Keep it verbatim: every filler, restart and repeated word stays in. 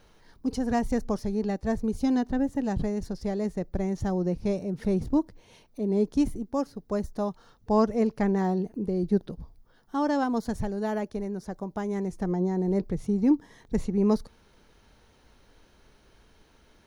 Muchas gracias por seguir la transmisión a través de las redes sociales de Prensa U D G en Facebook, en X y por supuesto por el canal de YouTube. Ahora vamos a saludar a quienes nos acompañan esta mañana en el Presidium. Recibimos